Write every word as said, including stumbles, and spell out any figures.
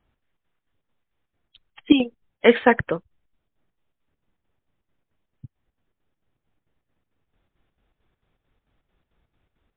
Sí, exacto.